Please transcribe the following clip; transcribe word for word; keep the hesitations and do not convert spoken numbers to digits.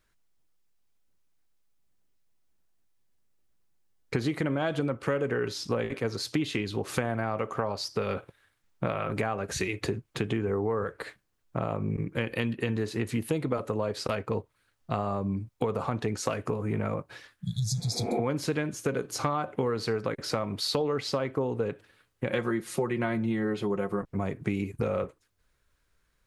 Because you can imagine the predators, like as a species, will fan out across the uh, galaxy to to do their work. Um, and, and and just if you think about the life cycle um, or the hunting cycle, you know, is it just a coincidence that it's hot, or is there like some solar cycle that, you know, every forty-nine years or whatever it might be, the